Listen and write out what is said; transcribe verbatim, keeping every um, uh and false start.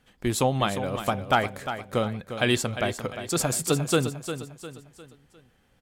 比如说买了范戴克跟 Alisson Becker， 这才是真正